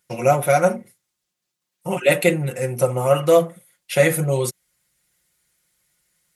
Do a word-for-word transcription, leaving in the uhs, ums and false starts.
شغلها فعلا. ولكن انت النهارده شايف انه